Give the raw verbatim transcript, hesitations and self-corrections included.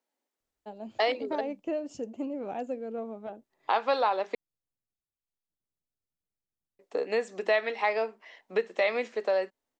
فعلا. ايوه. رأيك كده بتشدني، ببقى عايزة اجربها فعلا. عارفه اللي على فكره ناس بتعمل حاجه بتتعمل في